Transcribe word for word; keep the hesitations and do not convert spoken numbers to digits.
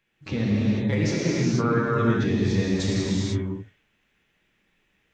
can basically convert images into